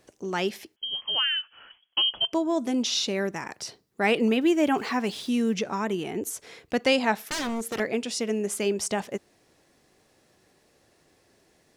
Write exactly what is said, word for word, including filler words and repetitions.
life, people will then share that, right? And maybe they don't have a huge audience, but they have friends that are interested in the same stuff.